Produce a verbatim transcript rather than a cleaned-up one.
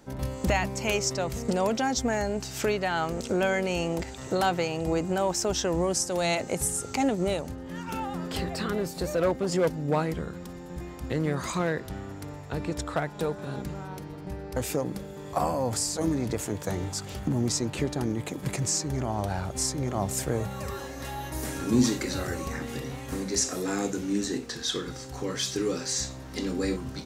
That taste of no judgment, freedom, learning, loving, with no social rules to it, it's kind of new. Kirtan is just, it opens you up wider, and your heart uh, gets cracked open. I feel, oh, so many different things. When we sing Kirtan, you can, we can sing it all out, sing it all through. Music is already happening, and we just allow the music to sort of course through us in a way we